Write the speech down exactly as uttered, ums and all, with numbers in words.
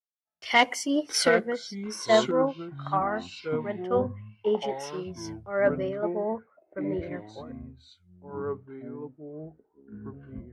Taxi service Taxi Several service, car several rental agencies car are available from the airport. Are available from the